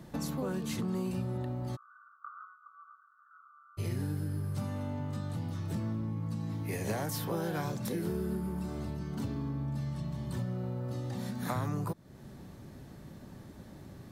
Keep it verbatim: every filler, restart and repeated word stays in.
That's what you need. You, yeah, that's what I'll do. I'm going